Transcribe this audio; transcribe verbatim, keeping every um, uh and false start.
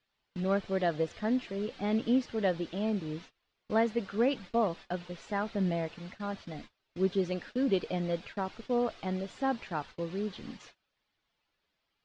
Northward of this country, and eastward of the Andes, lies the great bulk of the South American continent, which is included in the tropical and the subtropical regions.